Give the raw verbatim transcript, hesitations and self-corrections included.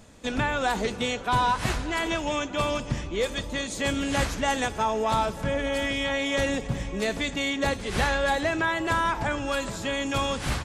المهدي قائدنا الودود يبتسم لجل القوافل نفدي لجل المناح والزنود.